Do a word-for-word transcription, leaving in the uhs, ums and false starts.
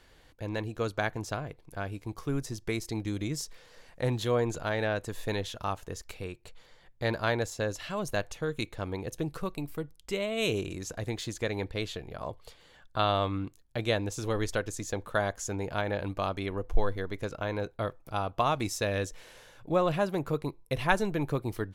And then he goes back inside. Uh, he concludes his basting duties and joins Aina to finish off this cake. And Aina says, "How is that turkey coming? It's been cooking for days." I think she's getting impatient, y'all. Um, again, this is where we start to see some cracks in the Aina and Bobby rapport here, because Aina or uh, Bobby says, "Well, it has been cooking. It hasn't been cooking for